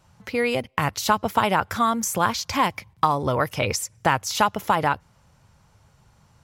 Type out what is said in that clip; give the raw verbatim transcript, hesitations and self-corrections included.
period, at shopify.com slash tech, all lowercase. That's Shopify dot com.